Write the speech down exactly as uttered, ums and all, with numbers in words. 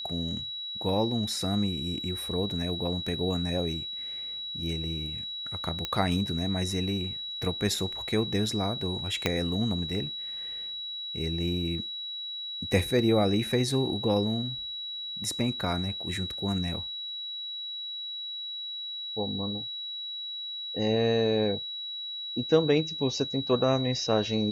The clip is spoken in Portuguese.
com Gollum, Sam e, e o Frodo, né? O Gollum pegou o anel e, e ele acabou caindo, né? Mas ele tropeçou porque o deus lá, do, acho que é Elun o nome dele, ele interferiu ali e fez o, o Gollum despencar, né? Junto com o anel. Pô, mano. É... E também, tipo, você tem toda a mensagem